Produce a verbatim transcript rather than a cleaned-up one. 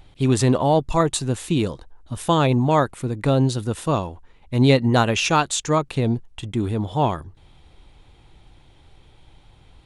He was in all parts of the field, a fine mark for the guns of the foe, and yet not a shot struck him to do him harm.